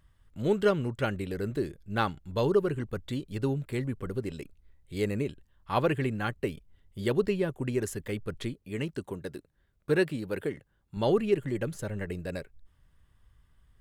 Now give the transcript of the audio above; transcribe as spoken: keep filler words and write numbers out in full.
மூன்றாம் நூற்றாண்டிலிருந்து நாம் பௌரவர்கள் பற்றி எதுவும் கேள்விப்படுவதில்லை, ஏனெனில் அவர்களின் நாட்டை யவுதேயா குடியரசு கைப்பற்றி இணைத்துக் கொண்டது, பிறகு இவர்கள் மௌரியர்களிடம் சரணடைந்தனர்.